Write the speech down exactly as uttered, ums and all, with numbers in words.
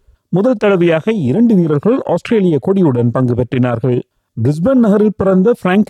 முதல் தடவையாக இரண்டு வீரர்கள் ஆஸ்திரேலிய கொடியுடன் பங்கு பெற்றினார்கள். பிரிஸ்பேன் நகரில் பிறந்த பிராங்க்